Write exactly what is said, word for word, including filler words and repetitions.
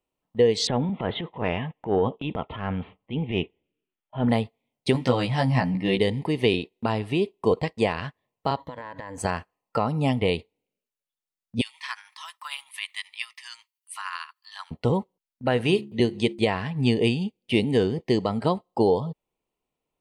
đời sống và sức khỏe của ePub Times tiếng Việt. Hôm nay, chúng tôi hân hạnh gửi đến quý vị bài viết của tác giả Barbara Danza có nhan đề Dưỡng thành thói quen về tình yêu thương và lòng tốt. Bài viết được dịch giả như ý chuyển ngữ từ bản gốc của